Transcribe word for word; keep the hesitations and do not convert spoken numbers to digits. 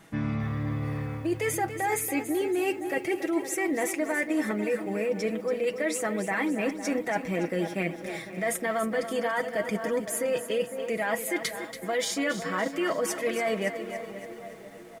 बीते सप्ताह सिडनी में कथित रूप से नस्लवादी हमले हुए, जिनको लेकर समुदाय में चिंता फैल गई है। दस नवंबर की रात कथित रूप से एक तिरासठ वर्षीय भारतीय ऑस्ट्रेलियाई व्यक्ति